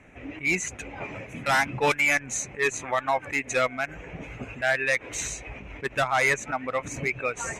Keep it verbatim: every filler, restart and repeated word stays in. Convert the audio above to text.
East Franconians is one of the German dialects with the highest number of speakers.